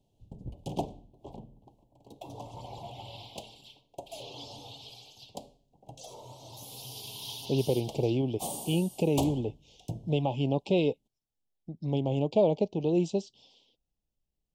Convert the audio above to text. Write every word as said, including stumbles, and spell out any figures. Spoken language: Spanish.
Oye, pero increíble, increíble. Me imagino que, me imagino que ahora que tú lo dices,